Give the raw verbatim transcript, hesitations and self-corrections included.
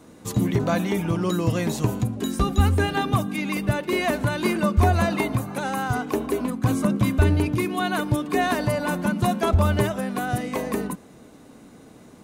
Koulibaly Lolo Lorenzo. Souffrance na mokili dadi ezali lokola linyuka. Linyuka soki baniki mwana moke alela kanzoka bonere na ye.